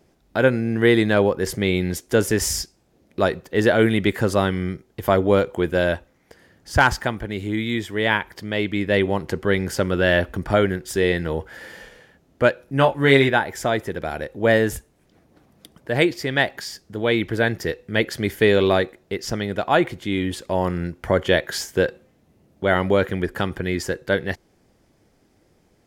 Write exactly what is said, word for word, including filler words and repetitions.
I don't really know what this means. Does this, like, is it only because I'm, if I work with a SaaS company who use React, maybe they want to bring some of their components in, or, but not really that excited about it. Whereas the H T M X, the way you present it, makes me feel like it's something that I could use on projects that where I'm working with companies that don't necessarily